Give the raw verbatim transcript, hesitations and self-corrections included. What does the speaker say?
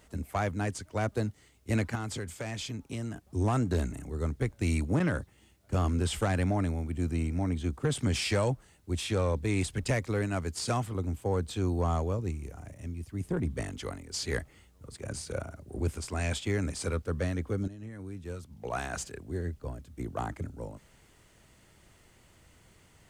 and Five Nights at Clapton in a concert fashion in London. And we're going to pick the winner come this Friday morning when we do the Morning Zoo Christmas show, which will be spectacular in of itself. We're looking forward to, uh, well, the uh, M U three thirty band joining us here. Those guys uh, were with us last year, and they set up their band equipment in here, and we just blasted. We're going to be rocking and rolling.